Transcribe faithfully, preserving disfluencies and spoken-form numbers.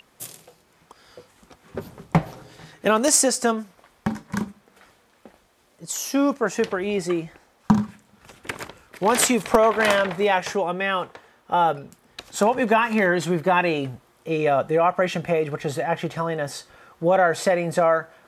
And on this system, it's super, super easy. Once you've programmed the actual amount, um, so what we've got here is we've got a, a uh, the operation page, which is actually telling us what our settings are.